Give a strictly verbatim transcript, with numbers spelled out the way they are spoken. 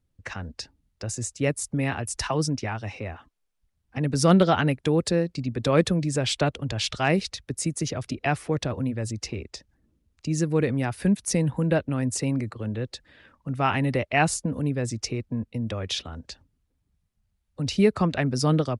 bekannt. Das ist jetzt mehr als tausend Jahre her. Eine besondere Anekdote, die die Bedeutung dieser Stadt unterstreicht, bezieht sich auf die Erfurter Universität. Diese wurde im Jahr fünfzehnhundertneunzehn gegründet und war eine der ersten Universitäten in Deutschland. Und hier kommt ein besonderer